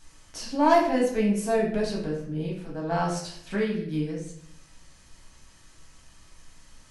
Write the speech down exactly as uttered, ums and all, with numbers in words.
Life has been so bitter with me for the last three years.